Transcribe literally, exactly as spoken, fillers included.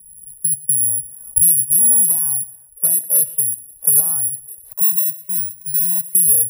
Festival, who's bringing down Frank Ocean, Solange, Schoolboy Q, Daniel Caesar,